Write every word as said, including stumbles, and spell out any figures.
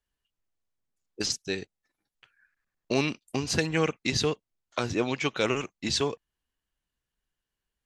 Este, un, un señor hizo, hacía mucho calor, hizo